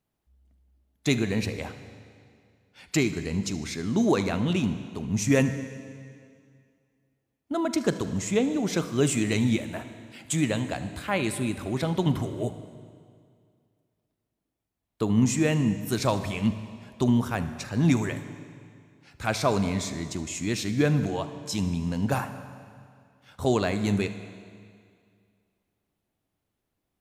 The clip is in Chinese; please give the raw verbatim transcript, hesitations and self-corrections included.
这个人谁呀？这个人就是洛阳令董宣。那么这个董宣又是何许人也呢？居然敢太岁头上动土！董宣字少平，东汉陈留人。他少年时就学识渊博，精明能干。后来因为